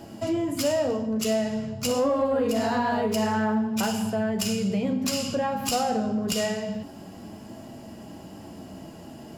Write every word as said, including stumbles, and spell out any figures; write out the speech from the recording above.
Dizer, ô mulher, oh, ia, ia. Passa de dentro pra fora, ô mulher.